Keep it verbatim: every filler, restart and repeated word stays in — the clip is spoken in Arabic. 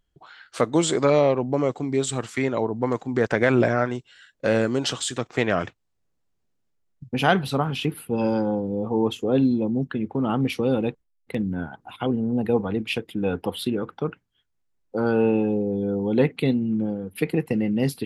فالجزء ده ربما يكون بيظهر فين، او ربما يكون بيتجلى يعني آه، من شخصيتك فين يا علي؟ مش عارف بصراحة يا شريف، آه، هو سؤال ممكن يكون عام شوية، ولكن أحاول إن أنا أجاوب عليه بشكل تفصيلي أكتر. آه، ولكن فكرة إن الناس